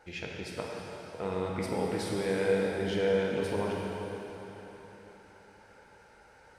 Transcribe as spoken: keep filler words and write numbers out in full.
Ježiša Krista. Písmo opisuje, že doslova, že